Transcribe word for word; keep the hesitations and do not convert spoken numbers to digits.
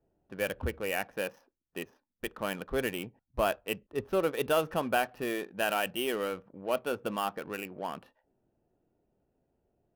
to be able to quickly access this Bitcoin liquidity. But it, it sort of, it does come back to that idea of what does the market really want?